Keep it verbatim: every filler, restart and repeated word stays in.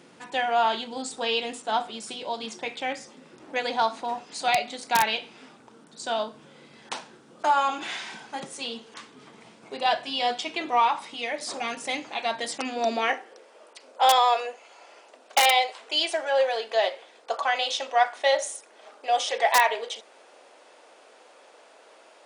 After uh, you lose weight and stuff, you see all these pictures. Really helpful. So I just got it. So, um, let's see. We got the uh, chicken broth here, Swanson. I got this from Walmart. Um, and these are really, really good. The Carnation Breakfast, no sugar added, which is